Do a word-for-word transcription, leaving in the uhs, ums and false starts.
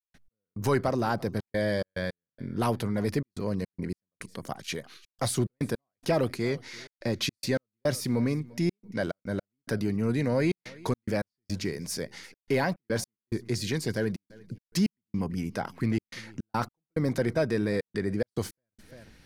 voi parlate perché l'auto non ne avete bisogno, quindi vi è tutto facile. Assolutamente no. È chiaro che eh, ci siano diversi momenti nella, nella vita di ognuno di noi con diverse esigenze e anche diverse esigenze in termini di tipi di mobilità, quindi la complementarità delle, delle diverse offerte